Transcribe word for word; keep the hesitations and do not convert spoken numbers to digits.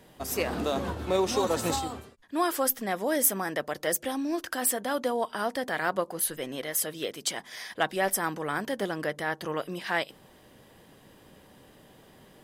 Da, mai ușor răsneșit. Nu a fost nevoie să mă îndepărtez prea mult ca să dau de o altă tarabă cu suvenire sovietice, la piața ambulantă de lângă teatrul Mihai